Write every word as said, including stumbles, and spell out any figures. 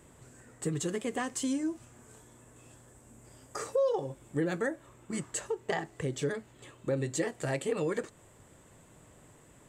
Did Matilda get that to you? Cool! Remember, we took that picture when Magenta came over to